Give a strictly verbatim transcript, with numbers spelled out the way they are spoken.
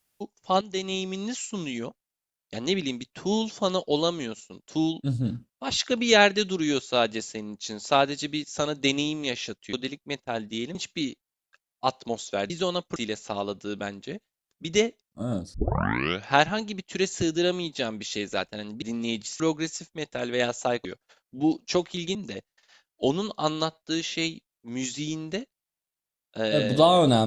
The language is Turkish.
fan deneyimini sunuyor. Yani ne bileyim bir Tool fanı olamıyorsun. Tool Hı hı. başka bir yerde duruyor sadece senin için. Sadece bir sana deneyim yaşatıyor. Psikodelik metal diyelim. Hiçbir atmosfer. Biz ona ile sağladığı bence. Bir de Evet. herhangi bir türe sığdıramayacağım bir şey zaten. Hani bir dinleyicisi progresif metal veya psycho. Bu çok ilginç de onun anlattığı şey müziğinde Evet, bu daha eee, önemli.